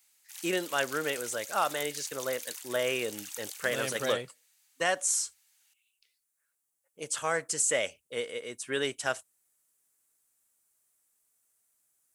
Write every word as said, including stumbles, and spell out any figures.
even my roommate was like, "Oh man, he's just gonna lay lay and, and pray." Lay and I was like, pray. "Look, that's it's hard to say. It, it's really tough